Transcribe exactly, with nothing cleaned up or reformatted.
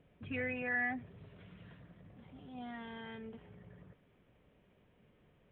interior, and